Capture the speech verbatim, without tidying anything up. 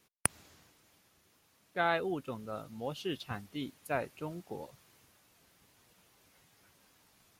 该物种的模式产地在中国。